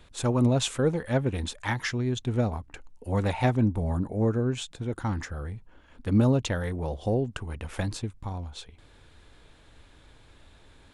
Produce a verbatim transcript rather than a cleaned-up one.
So unless further evidence actually is developed, or the heaven-born orders to the contrary, the military will hold to a defensive policy.